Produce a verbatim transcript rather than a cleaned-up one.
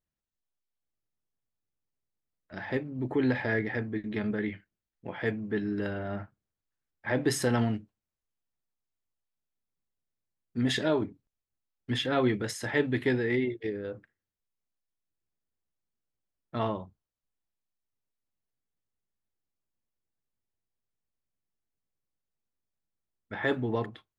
احب كل حاجه، احب الجمبري واحب ال احب السلمون. مش قوي، مش قوي بس احب كده ايه. اه. بحبه برضه.